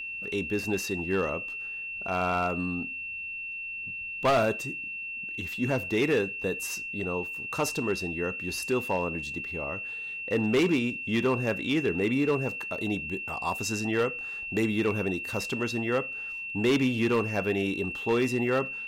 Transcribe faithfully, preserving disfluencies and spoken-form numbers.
a business in Europe. Um, but if you have data that's, you know, customers in Europe, you still fall under G D P R. And maybe you don't have either. Maybe you don't have any offices in Europe. Maybe you don't have any customers in Europe. Maybe you don't have any employees in Europe,